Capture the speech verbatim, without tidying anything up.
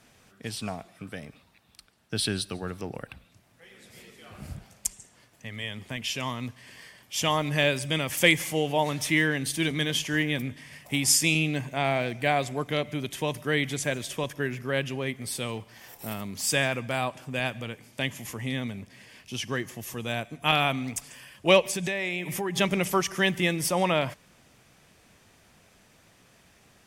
is not in vain. This is the word of the Lord. Praise be to God. Amen. Thanks, Sean. Sean has been a faithful volunteer in student ministry, and he's seen uh, guys work up through the twelfth grade, just had his twelfth graders graduate, and so um, sad about that, but thankful for him and just grateful for that. Um, well, today, before we jump into First Corinthians, I want to